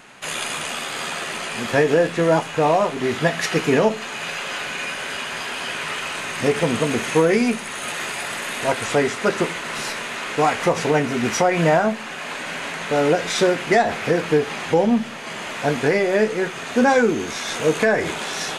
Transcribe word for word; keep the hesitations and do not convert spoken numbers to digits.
Okay, there's Giraffe car with his neck sticking up. Here comes number three. Like I say, split up right across the length of the train now. So let's, uh, yeah, here's the bum, and here is the nose. Okay.